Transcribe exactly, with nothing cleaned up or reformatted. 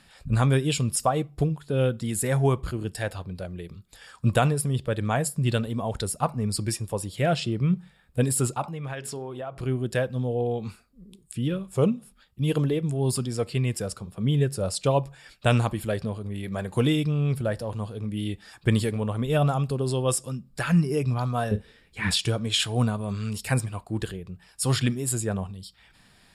dann haben wir eh schon zwei Punkte, die sehr hohe Priorität haben in deinem Leben. Und dann ist nämlich bei den meisten, die dann eben auch das Abnehmen so ein bisschen vor sich herschieben, dann ist das Abnehmen halt so, ja, Priorität Nummer vier, fünf in ihrem Leben, wo so dieser, okay, nee, zuerst kommt Familie, zuerst Job, dann habe ich vielleicht noch irgendwie meine Kollegen, vielleicht auch noch irgendwie, bin ich irgendwo noch im Ehrenamt oder sowas und dann irgendwann mal, ja, es stört mich schon, aber hm, ich kann es mir noch gut reden. So schlimm ist es ja noch nicht.